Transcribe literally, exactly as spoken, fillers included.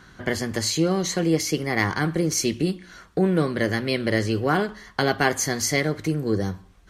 A la representació se li assignarà, en principi, un nombre de membres igual a la part sencera obtinguda.